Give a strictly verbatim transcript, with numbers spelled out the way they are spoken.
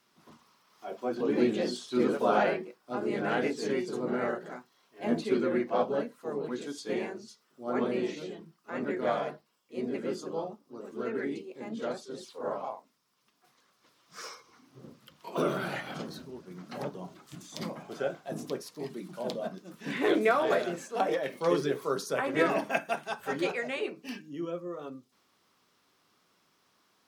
I pledge allegiance to the flag of the United States of America and to the republic for which it stands, one nation, under God, indivisible, with liberty and justice for all. All right. That's school being called on. What's that? That's like school being called on. I know it. It's like I, I froze it for a second. I know. Forget your name. You ever um?